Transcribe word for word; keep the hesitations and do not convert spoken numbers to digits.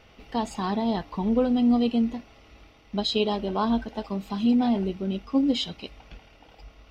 އެކާ ސާރާއަށް ކޮންގުޅުމެއް އޮވިގެންތަ؟ ބަޝީރާގެ ވާހަކަތަކުން ފަހީމާއަށް ލިބުނީ ކުއްލި ޝޮކެއް